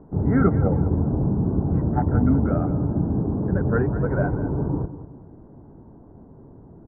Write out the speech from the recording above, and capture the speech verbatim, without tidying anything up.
Beautiful. Chattanooga. Isn't it pretty? Look at that.